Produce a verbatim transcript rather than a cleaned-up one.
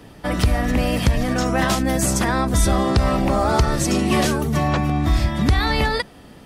Kept me hanging around this town for so long, was it you?